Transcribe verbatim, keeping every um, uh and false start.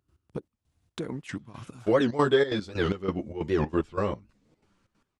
But don't you bother. Forty more days and Nineveh will be overthrown.